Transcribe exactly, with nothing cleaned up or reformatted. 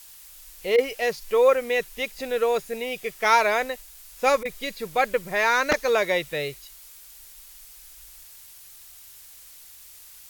एहि स्टोरमे तीक्ष्ण रोशनीक कारण सब किछु बड्ड भयानक लगैत अछि।